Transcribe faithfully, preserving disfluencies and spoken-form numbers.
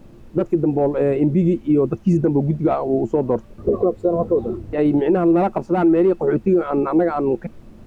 dadkii dambe imbigi iyo dadkiisa dambe guddiga uu soo doorto ay micnaha nala qabsadaan meelii qaxootiga aan anaga aan